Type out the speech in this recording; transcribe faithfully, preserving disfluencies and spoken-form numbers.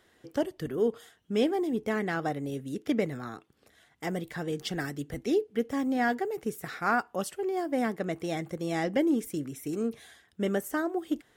තොරතුරු මේ වන විට අනාවරණය වී තිබෙනවා. ඇමරිකාවේ ජනාධිපති බ්‍රිතාන්‍ය අගමැති සහ ඔස්ට්‍රේලියාවේ අගමැති ඇන්තනි ඇල්බනීසි විසින් මෙම සාමූහික